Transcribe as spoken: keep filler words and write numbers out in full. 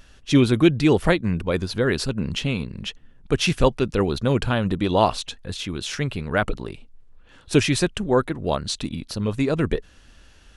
She was a good deal frightened by this very sudden change, but she felt that there was no time to be lost, as she was shrinking rapidly. So she set to work at once to eat some of the other bits.